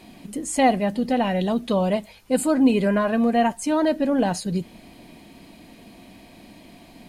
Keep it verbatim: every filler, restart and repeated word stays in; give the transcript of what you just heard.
serve a tutelare l'autore e fornire una remunerazione per un lasso di